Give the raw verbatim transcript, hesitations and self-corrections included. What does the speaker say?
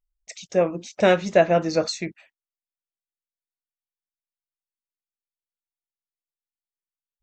qui t'in- qui t'invite à faire des heures sup.